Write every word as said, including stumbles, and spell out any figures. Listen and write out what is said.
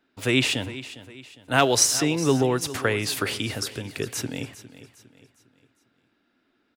salvation, and I will sing the Lord's praise, for he has been good to me.